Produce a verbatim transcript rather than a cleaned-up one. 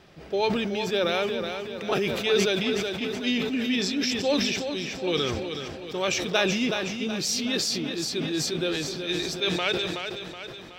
Pobre, miserável, uma riqueza ali e, e vizinhos todos explorando. Então acho que dali inicia-se esse, esse, esse, esse, esse debate